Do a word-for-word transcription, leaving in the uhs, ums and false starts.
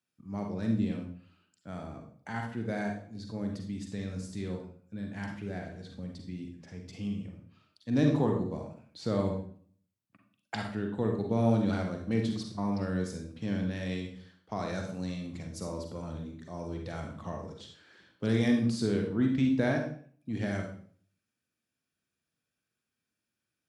marble indium. Uh, after that is going to be stainless steel, and then after that is going to be titanium, and then cortical bone. So after cortical bone, you'll have like matrix polymers and P M M A, polyethylene, cancellous bone, and all the way down to cartilage. But again, to repeat that, you have